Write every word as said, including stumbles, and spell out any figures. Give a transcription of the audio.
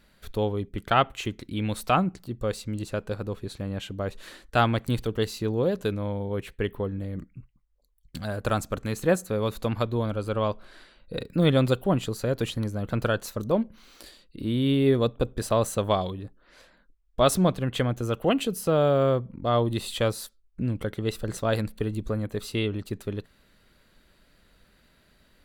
фруктовый пикапчик и мустанг, типа семидесятых годов, если я не ошибаюсь. Там от них только силуэты, но очень прикольные э, транспортные средства. И вот в том году он разорвал, э, ну или он закончился, я точно не знаю, контракт с Фордом. И вот подписался в Audi. Посмотрим, чем это закончится. Audi сейчас, ну, как и весь Volkswagen, впереди планеты всей летит в